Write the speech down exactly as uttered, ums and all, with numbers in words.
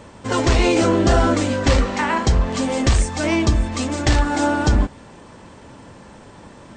The way you love me, babe, I can't explain enough.